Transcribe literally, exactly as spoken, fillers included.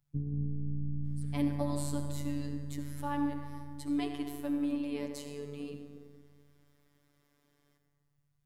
And also to to find to make it familiar to you need